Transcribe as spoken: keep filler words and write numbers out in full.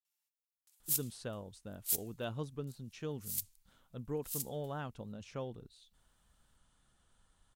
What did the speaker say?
themselves, therefore, with their husbands and children, and brought them all out on their shoulders.